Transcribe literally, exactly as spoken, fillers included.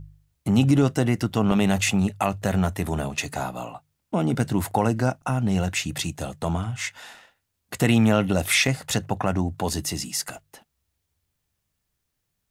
Nikdo tedy tuto nominační alternativu neočekával. Ani Petrův kolega a nejlepší přítel Tomáš, který měl dle všech předpokladů pozici získat.